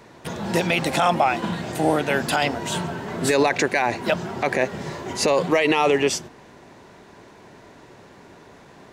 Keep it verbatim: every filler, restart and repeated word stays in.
that made the combine for their timers. The electric eye? Yep. Okay. So right now they're just